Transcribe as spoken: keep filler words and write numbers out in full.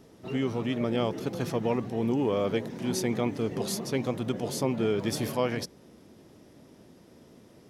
Oui, aujourd'hui de manière très très favorable pour nous, avec plus de cinquante pour cent, cinquante-deux pour cent de déchiffrage.